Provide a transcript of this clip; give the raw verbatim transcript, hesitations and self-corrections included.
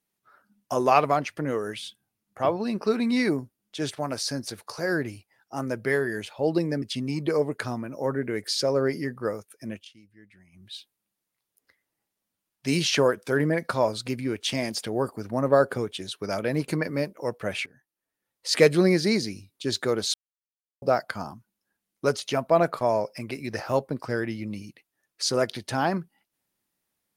A lot of entrepreneurs, probably including you, just want a sense of clarity on the barriers holding them that you need to overcome in order to accelerate your growth and achieve your dreams. These short thirty-minute calls give you a chance to work with one of our coaches without any commitment or pressure. Scheduling is easy. Just go to small dot com. Let's jump on a call and get you the help and clarity you need. Select a time